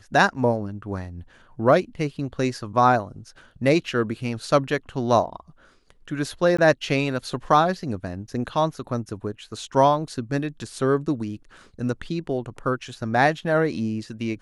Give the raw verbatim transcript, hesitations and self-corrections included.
that moment when, right taking place of violence, nature became subject to law, to display that chain of surprising events in consequence of which the strong submitted to serve the weak and the people to purchase imaginary ease at the